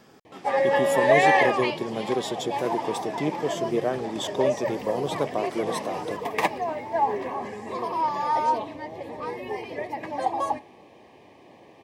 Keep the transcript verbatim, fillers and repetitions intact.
I più famosi prodotti e le maggiori società di questo tipo subiranno gli sconti dei bonus da parte dello Stato.